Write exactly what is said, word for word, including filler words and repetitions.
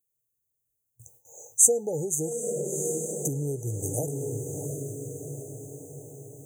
Sonra Hızır gemiye bindiler.